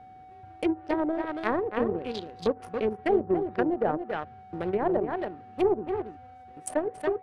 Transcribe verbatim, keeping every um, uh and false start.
In Tamil and English, books in Telugu, Kannada, Malayalam, Hindi, Sanskrit,